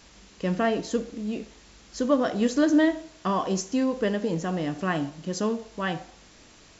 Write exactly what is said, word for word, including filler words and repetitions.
can fly sup~ u~ super what useless meh or is still benefit in some way ah fly okay so why